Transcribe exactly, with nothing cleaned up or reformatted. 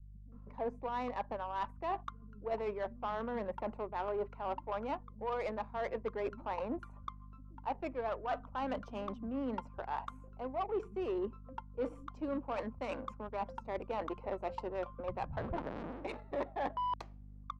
coastline up in Alaska, whether you're a farmer in the Central Valley of California or in the heart of the Great Plains, I figure out what climate change means for us. And what we see is two important things. We're going to have to start again because I should have made that part clear.